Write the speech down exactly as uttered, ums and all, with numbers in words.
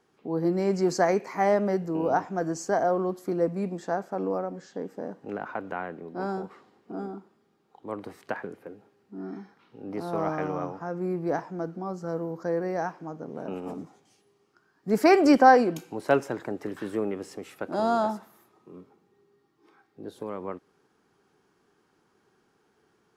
وهنيدي وسعيد حامد واحمد السقا ولطفي لبيب، مش عارفه اللي ورا مش شايفاه. لا حد عادي والجمهور. اه اه برضه افتتاح الفيلم. اه دي صوره آه حلوه قوي. حبيبي احمد مظهر وخيريه احمد الله يرحمه. دي فين دي طيب؟ مسلسل كان تلفزيوني بس مش فاكره آه. للاسف. دي صوره برضه.